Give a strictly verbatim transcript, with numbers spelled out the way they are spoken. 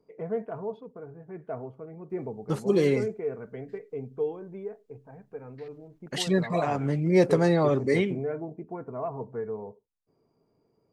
Es ventajoso, pero es desventajoso al mismo tiempo, porque hay momentos en que de repente en todo el día estás esperando algún tipo de trabajo, que, que tiene algún tipo de trabajo, pero